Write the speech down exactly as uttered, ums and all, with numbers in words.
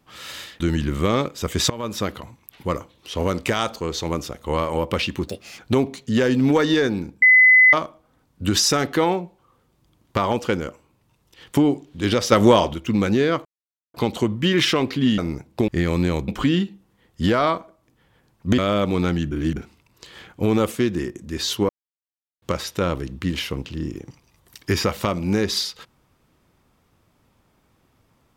deux mille vingt, ça fait cent vingt-cinq ans. Voilà, cent vingt-quatre, cent vingt-cinq, on va, on va pas chipoter. Donc, il y a une moyenne de cinq ans par entraîneur. Il faut déjà savoir, de toute manière, qu'entre Bill Shankly et on est en prix, il y a... Ah, mon ami Bill. On a fait des, des soirées pasta avec Bill Shankly et sa femme Ness.